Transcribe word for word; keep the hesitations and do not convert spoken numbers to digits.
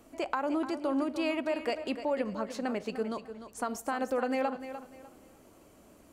അറുന്നൂറ്റി തൊണ്ണൂറ്റിയേഴ് പേർക്ക് ഇപ്പോഴും ഭക്ഷണം എത്തിക്കുന്നു. സംസ്ഥാനത്തുടനീളം